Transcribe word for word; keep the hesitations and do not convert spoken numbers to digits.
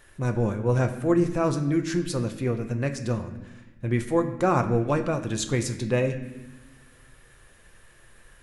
My boy, we'll have forty thousand new troops on the field at the next dawn, and before God will wipe out the disgrace of today.